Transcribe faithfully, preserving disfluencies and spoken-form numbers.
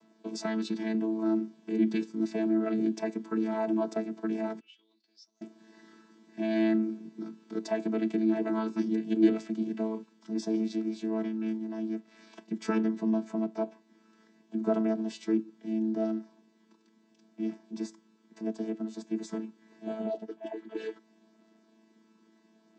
the same as you'd handle um, any death in the family, really. You'd take it pretty hard, and I'd take it pretty hard for sure. And it'd take a bit of getting over, and I think you, you never forget your dog. You say he's your, he's your right hand man, you know, you, you've trained him from a, from a pup. You've got him out in the street, and um, yeah, just for that to happen, it's just devastating.